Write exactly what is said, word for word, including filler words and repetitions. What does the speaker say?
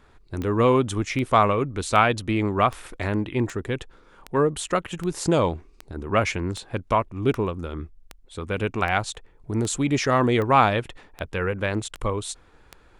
and the roads which he followed, besides being rough and intricate, were obstructed with snow, and the Russians had thought little of them, so that at last, when the Swedish army arrived at their advanced posts,